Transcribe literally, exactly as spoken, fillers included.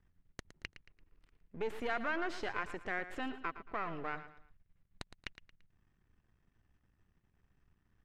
Besiaba no hyɛ asetarten akokɔangwa.